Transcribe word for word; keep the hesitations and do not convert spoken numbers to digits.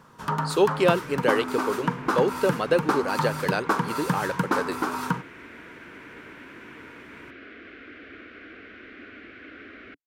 சோக்யால் என்று அழைக்கப்படும் பௌத்த மதகுரு ராஜாக்களால் இது ஆளப்பட்டது.